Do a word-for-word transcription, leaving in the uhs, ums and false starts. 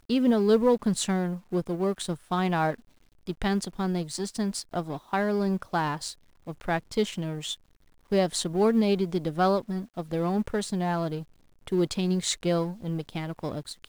Even a liberal concern with the works of fine art depends upon the existence of a hireling class of practitioners who have subordinated the development of their own personality to attaining skill in mechanical execution.